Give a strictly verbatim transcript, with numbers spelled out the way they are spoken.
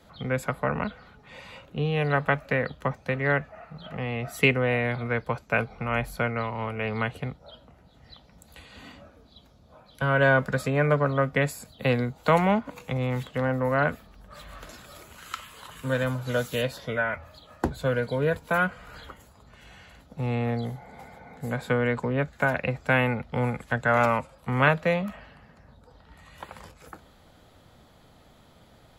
de esa forma. Y en la parte posterior eh, sirve de postal, no es solo la imagen. Ahora, prosiguiendo con lo que es el tomo, en primer lugar veremos lo que es la sobrecubierta. Eh, la sobrecubierta está en un acabado mate.